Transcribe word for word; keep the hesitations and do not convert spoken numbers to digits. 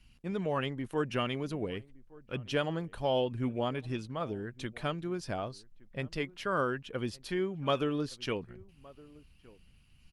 In the morning, before Johnny was awake, a gentleman called who wanted his mother to come to his house and take charge of his two motherless children.